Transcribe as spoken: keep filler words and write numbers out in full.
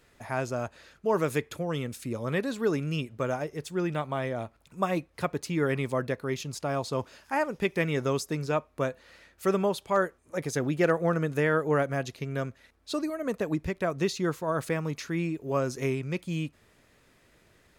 has a more of a Victorian feel, and it is really neat, but I, it's really not my uh, my cup of tea or any of our decoration style, so I haven't picked any of those things up. But for the most part, like I said, we get our ornament there or at Magic Kingdom. So the ornament that we picked out this year for our family tree was a Mickey